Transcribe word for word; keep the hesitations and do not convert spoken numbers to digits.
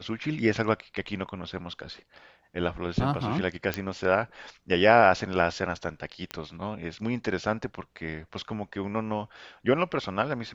cempasúchil y es algo aquí- que aquí no conocemos casi. Eh, La flor de Ajá. cempasúchil aquí casi no se da y allá hacen la hacen hasta en taquitos, ¿no? Es muy interesante porque pues como que uno no, yo en lo personal a mí se